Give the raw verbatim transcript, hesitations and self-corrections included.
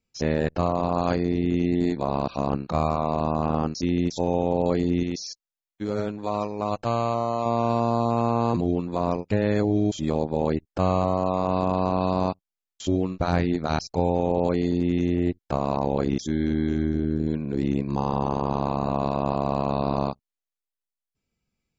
Se taivahan kansi sois, yön vallata mun valkeus jo voittaa. Sun päiväs koittaa oi synnyin maa.